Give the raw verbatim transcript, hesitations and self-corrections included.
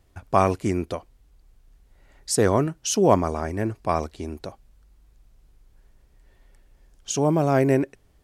Palkinto. Se on suomalainen palkinto. Suomalainen